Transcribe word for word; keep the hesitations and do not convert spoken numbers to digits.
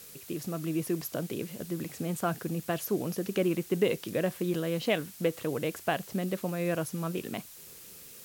som har blivit substantiv. Att det liksom är en sakkunnig person. Så jag tycker det är lite bökigare. Därför gillar jag själv bättre ord expert. Men det får man ju göra som man vill med.